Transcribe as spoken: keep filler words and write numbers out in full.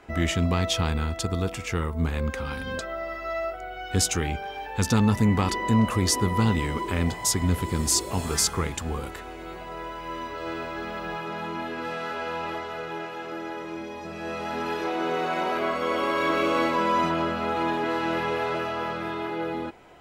Contribution by China to the literature of mankind. History has done nothing but increase the value and significance of this great work.